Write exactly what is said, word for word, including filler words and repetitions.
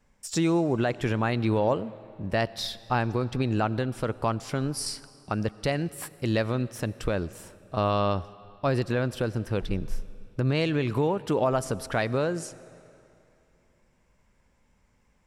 Stu would like to remind you all that I am going to be in London for a conference on the tenth, eleventh and twelfth. Uh, or is it eleventh, twelfth and thirteenth? The mail will go to all our subscribers